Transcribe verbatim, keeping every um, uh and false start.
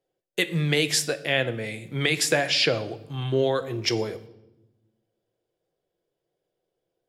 it makes the anime, makes that show more enjoyable.